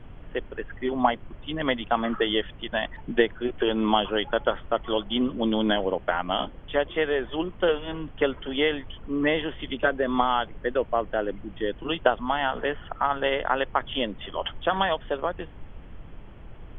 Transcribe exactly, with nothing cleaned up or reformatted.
Se prescriu mai puține medicamente ieftine decât în majoritatea statelor din Uniunea Europeană, ceea ce rezultă în cheltuieli nejustificat de mari, pe de o parte ale bugetului, dar mai ales ale, ale pacienților. Cea mai observat este